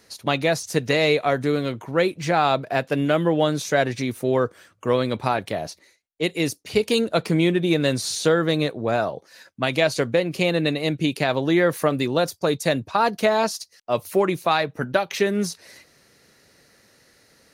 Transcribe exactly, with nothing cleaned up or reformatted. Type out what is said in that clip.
My guests today are doing a great job at the number one strategy for growing a podcast. It is picking a community and then serving it well. My guests are Ben Cannon and M P Cavalier from the Let's Play ten podcast of forty-five Productions.